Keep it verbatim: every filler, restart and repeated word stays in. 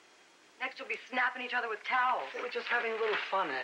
Next, you'll be snapping each other with towels. We're just having a little fun, Ed.